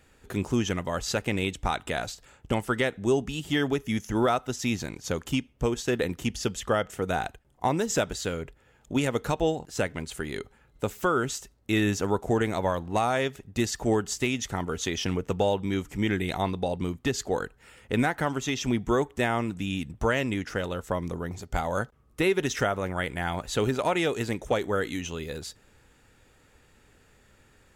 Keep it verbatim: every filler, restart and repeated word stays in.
Conclusion of our Second Age podcast. Don't forget, we'll be here with you throughout the season, so keep posted and keep subscribed for that. On this episode, we have a couple segments for you. The first is a recording of our live Discord stage conversation with the Bald Move community on the Bald Move Discord. In that conversation, we broke down the brand new trailer from The Rings of Power. David is traveling right now, so his audio isn't quite where it usually is.